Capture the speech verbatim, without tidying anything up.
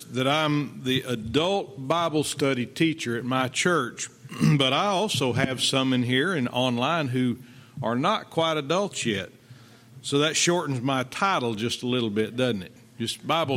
that I'm the adult Bible study teacher at my church, but I also have some in here and online who are not quite adults yet. So that shortens my title just a little bit, doesn't it? Just Bible